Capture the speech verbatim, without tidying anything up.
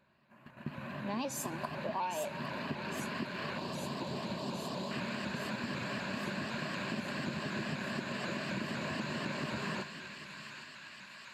Nice and quiet.